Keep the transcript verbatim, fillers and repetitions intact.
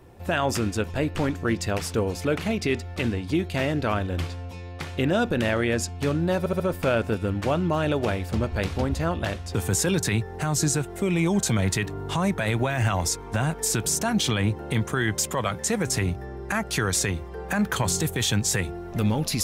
Thousands of PayPoint retail stores located in the U K and Ireland. In urban areas, you're never further than one mile away from a PayPoint outlet. The facility houses a fully automated high bay warehouse that substantially improves productivity, accuracy, and cost efficiency. The multi